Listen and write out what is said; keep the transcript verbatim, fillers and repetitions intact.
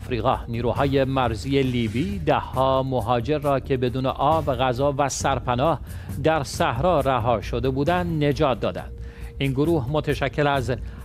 آفریقا نیروهای مرزی لیبی ده‌ها مهاجر را که بدون آب، غذا و سرپناه در صحرا رها شده بودند نجات دادند. این گروه متشکل از